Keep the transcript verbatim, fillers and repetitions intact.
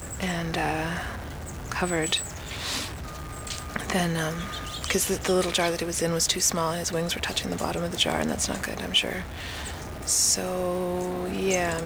and uh, covered, then, um, because the, the little jar that he was in was too small, his wings were touching the bottom of the jar, and that's not good, I'm sure. So, yeah,